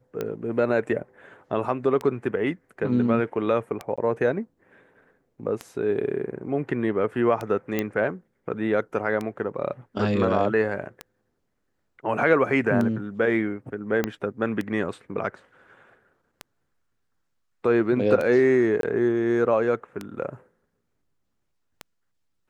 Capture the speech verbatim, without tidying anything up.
ببنات يعني. انا الحمد لله كنت بعيد، كان امم. دماغي كلها في الحوارات يعني. بس آه، ممكن يبقى في واحدة اتنين فاهم. فدي اكتر حاجة ممكن ابقى ندمان ايوه ايوه. عليها يعني. هو الحاجة الوحيدة يعني، في امم. الباقي في الباقي مش ندمان بجنيه اصلا، بالعكس. طيب انت بجد. ايه ايه رأيك في ال...